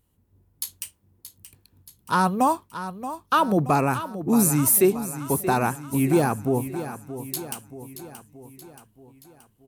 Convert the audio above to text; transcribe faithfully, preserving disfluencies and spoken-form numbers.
Anọ anọ amụbara ụzọ ise pụtara iri abụọ.